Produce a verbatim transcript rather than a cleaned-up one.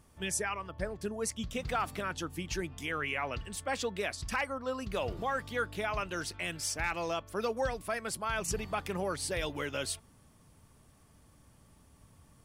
Miss out on the Pendleton Whiskey Kickoff Concert featuring Gary Allan and special guests Tiger Lily Gold. Mark your calendars and saddle up for the world-famous Miles City Buck and Horse Sale where the